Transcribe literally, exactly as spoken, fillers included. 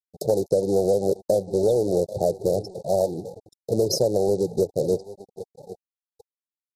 twenty-seven year of the Rain War podcast, um, it may sound a little bit different.